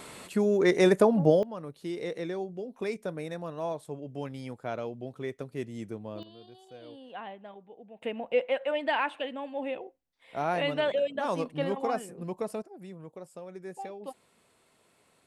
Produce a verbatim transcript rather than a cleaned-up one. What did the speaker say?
Que o, ele é tão bom, mano, que ele é o Bon Clay também, né, mano? Nossa, o Boninho, cara. O Bon Clay é tão querido, mano. Sim. Meu Deus do céu. Ai, não, o Bon Clay... Eu, eu, eu ainda acho que ele não morreu. Ai, eu, mano, ainda, eu ainda não, sinto no, que ele no não coração, morreu. No meu coração ele tá vivo. No meu coração ele desceu...